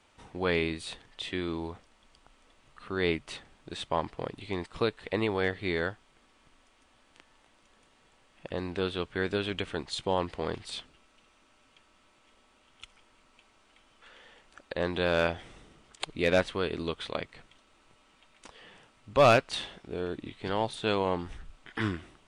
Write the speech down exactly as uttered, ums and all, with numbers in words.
ways to create the spawn point. You can click anywhere here, and those up here, those are different spawn points. And uh, yeah, that's what it looks like. But there, you can also um,